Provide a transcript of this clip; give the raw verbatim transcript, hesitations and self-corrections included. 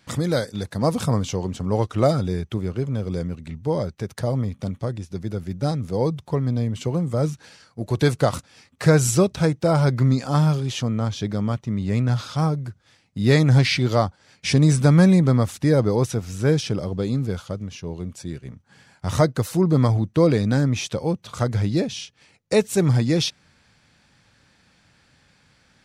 מחמיא לכמה וכמה משוררים שם, לא רק לה, לטוביה ריבנר, לאמיר גלבוע, טט קרמי, טן פגיס, דוד אבידן, ועוד כל מיני משוררים, ואז הוא כותב כך, כזאת הייתה הגמיעה הראשונה שגמתי מיין החג, יין השירה, שנזדמן לי במפתיע באוסף זה של ארבעים ואחד משוררים צעירים. החג כפול במהותו לעיניים משתאות, חג היש, עצם היש,